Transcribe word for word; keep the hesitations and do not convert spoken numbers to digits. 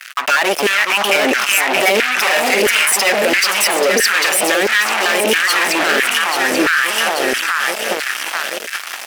body care and they are just for just ninety-nine dollars.